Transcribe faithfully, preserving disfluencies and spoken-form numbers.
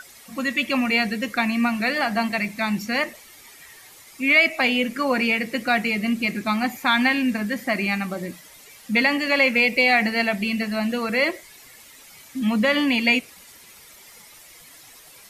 புதுப்பிக்க முடியாதது கனிமங்கள், அதான் கரெக்ட் ஆன்சர். இழைப்பயிருக்கு ஒரு எடுத்துக்காட்டு எதுன்னு கேட்டிருக்காங்க. சணல்ன்றது சரியான பதில். விலங்குகளை வேட்டையாடுதல் அப்படின்றது வந்து ஒரு முதல் நிலை